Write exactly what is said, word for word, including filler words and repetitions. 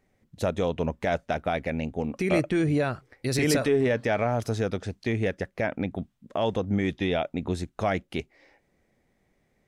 sä oot joutunut käyttää kaiken niin kuin, tili tyhjä ja tili sä... tyhjät ja rahastosijoitukset tyhjät ja niin kuin autot myyty ja niin kuin kaikki.